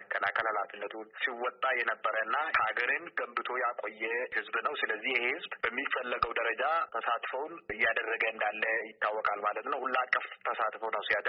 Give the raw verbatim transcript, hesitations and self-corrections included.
ከላከላ ኃላፊነቱ ሲወጣ የነበረና ሀገርን ገንብቶ ያቆየ ህዝብ ነው። ስለዚህ ይሄ ህዝብ በሚፈለገው ደረጃ ተሳትፎውን እያደረገ እንዳለ ይታወቃል ማለት ነው። ሁሉ አቀፍ ተሳትፎ ነው ሲያደርግ